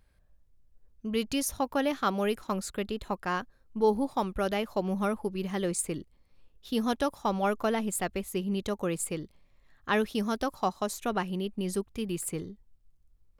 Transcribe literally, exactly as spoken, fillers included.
ব্ৰিটিছসকলে সামৰিক সংস্কৃতি থকা বহু সম্প্ৰদায়সমূহৰ সুবিধা লৈছিল, সিহঁতক সমৰ কলা হিচাপে চিহ্নিত কৰিছিল আৰু সিহঁতক সশস্ত্ৰ বাহিনীত নিযুক্তি দিছিল।